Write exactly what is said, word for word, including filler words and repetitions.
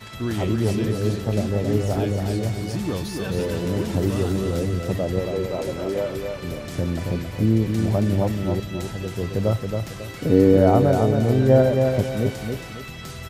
حبيبي حبيبي طلع عليها جايزة عالمية. حبيبي حبيبي طلع عليها جايزة عالمية. كان كان في مغني مصري حاجة زي كده عمل أغنية كانت